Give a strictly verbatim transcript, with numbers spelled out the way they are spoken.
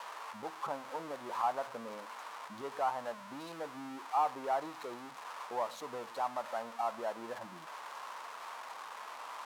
बुख ऐं उन जी हालत में जेका हिन दीन जी आबियारी कई उहा सुबुह क़यामत ताईं आबियारी रहंदी।